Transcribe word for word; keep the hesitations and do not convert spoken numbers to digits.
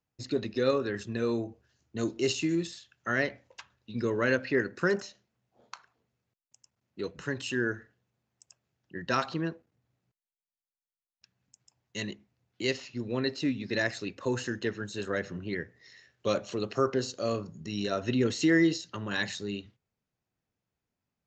It's good to go. There's no no issues. All right. You can go right up here to print. You'll print your your document. And if you wanted to, you could actually post your differences right from here. But for the purpose of the uh, video series, I'm going to actually